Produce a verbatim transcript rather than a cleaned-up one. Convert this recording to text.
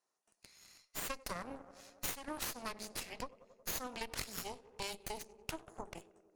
Cet homme, selon son habitude, semblait prier et était tout courbé.